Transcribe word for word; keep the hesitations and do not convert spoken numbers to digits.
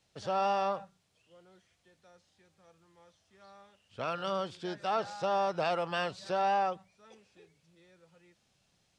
सनुष्ठितस्य धर्मस्य